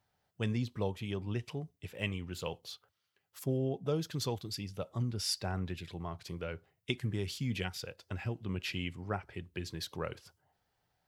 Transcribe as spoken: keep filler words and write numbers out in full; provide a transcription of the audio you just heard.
when these blogs yield little, if any, results. For those consultancies that understand digital marketing, though, it can be a huge asset and help them achieve rapid business growth.